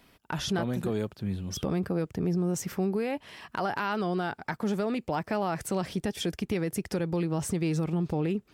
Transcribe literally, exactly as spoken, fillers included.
Až spomienkový optimizmus. Spomienkový optimizmus asi funguje. Ale áno, ona akože veľmi plakala a chcela chytať všetky tie veci, ktoré boli vlastne v jej zornom poli.